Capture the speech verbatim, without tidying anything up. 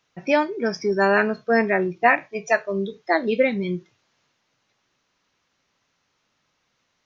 Los ciudadanos pueden realizar dicha conducta libremente.